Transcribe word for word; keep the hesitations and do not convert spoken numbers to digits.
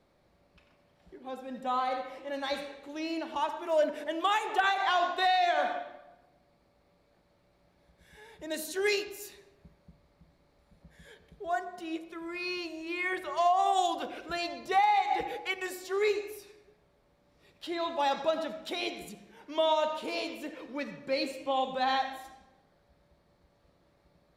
Your husband died in a nice, clean hospital, and, and mine died out there, in the streets. twenty-three years old, lay dead in the streets, killed by a bunch of kids, ma kids with baseball bats.